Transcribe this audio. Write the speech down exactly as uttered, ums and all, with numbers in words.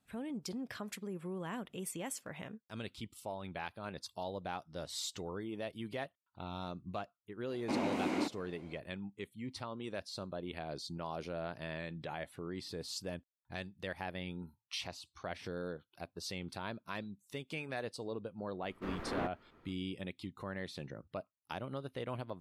Ronan didn't comfortably rule out A C S for him. I'm going to keep falling back on it's all about the story that you get. Um, but it really is all about the story that you get. And if you tell me that somebody has nausea and diaphoresis, then and they're having chest pressure at the same time, I'm thinking that it's a little bit more likely to be an acute coronary syndrome. But I don't know that they don't have a